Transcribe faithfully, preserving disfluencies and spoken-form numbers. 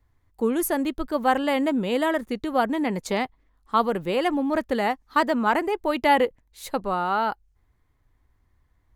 குழு சந்திப்புக்கு வரலன்னு மேலாளர் திட்டுவார்னு நெனச்சேன், அவர் வேல மும்முரத்துல அத மறந்தே போய்ட்டாரு, ஷப்பா.